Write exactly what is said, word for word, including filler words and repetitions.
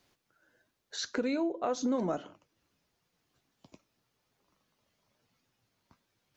Skriuw as nûmer.